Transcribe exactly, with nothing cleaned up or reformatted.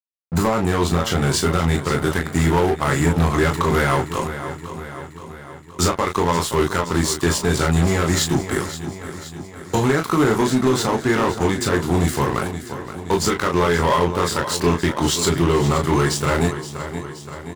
Dva neoznačené sedany pre detektívov a jedno hliadkové auto. Zaparkoval svoj Caprice tesne za nimi a vystúpil. O hliadkové vozidlo sa opieral policajt v uniforme. Od zrkadla jeho auta sa k stĺpiku s ceduľou na druhej strane